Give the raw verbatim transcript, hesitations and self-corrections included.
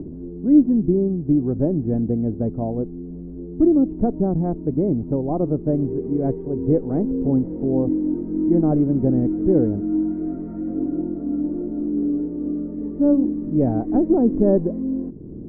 Reason being, the revenge ending, as they call it, pretty much cuts out half the game, so a lot of the things that you actually get rank points for, you're not even going to experience. So, yeah, as I said,